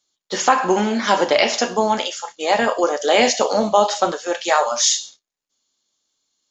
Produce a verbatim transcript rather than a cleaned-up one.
De fakbûnen hawwe de efterbuorn ynformearre oer it lêste oanbod fan de wurkjouwers.